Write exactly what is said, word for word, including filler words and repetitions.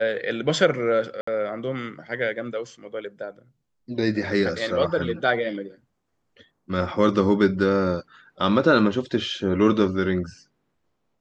آه، البشر آه، عندهم حاجه جامده قوي في موضوع الابداع ده. ده دي حقيقة يعني بقدر الصراحة. الابداع جامد يعني. ما حوار ذا هوبيت ده، عامة أنا ما شفتش لورد اوف ذا رينجز.